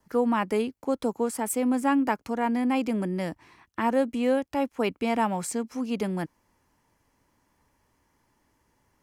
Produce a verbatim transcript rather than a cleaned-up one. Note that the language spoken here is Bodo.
गौ मादै गथ'खौ सासे मोजां डाक्टरानो नायदोंमोननो आरो बियो टाइफयेद बेरामावसो भुगिदोंमोन.